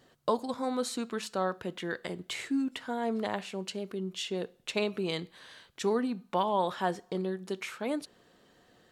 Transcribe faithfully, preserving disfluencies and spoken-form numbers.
Oklahoma superstar pitcher and two-time national championship champion Jordy Bahl has entered the transfer.